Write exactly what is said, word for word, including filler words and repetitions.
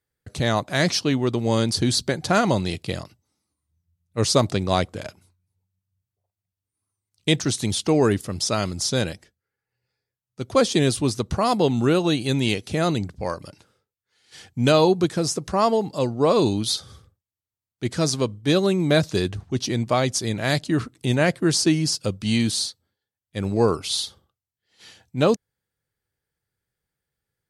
account actually were the ones who spent time on the account or something like that. Interesting story from Simon Sinek. The question is, was the problem really in the accounting department? No, because the problem arose because of a billing method which invites inaccur- inaccuracies, abuse, and worse. Note